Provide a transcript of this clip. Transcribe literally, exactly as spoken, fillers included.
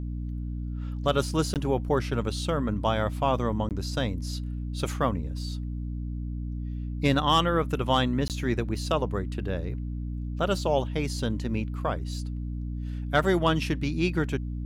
Let us listen to a portion of a sermon by our Father among the Saints, Sophronius. In honor of the divine mystery that we celebrate today, let us all hasten to meet Christ. Everyone should be eager to